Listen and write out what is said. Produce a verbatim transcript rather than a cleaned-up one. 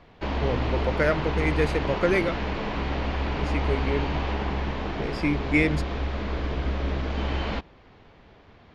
वो हमको पकड़म पकड़ी जैसे पकड़ेगा, ऐसी कोई गेम, ऐसी गेम्स